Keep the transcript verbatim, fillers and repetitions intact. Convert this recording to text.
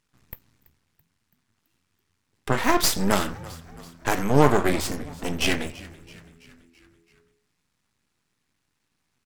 Perhaps none had more of a reason than Jimmy.